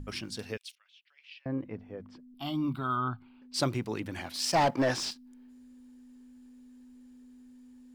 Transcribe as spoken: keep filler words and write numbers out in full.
emotions. It hits frustration. It hits anger. Some people even have sadness.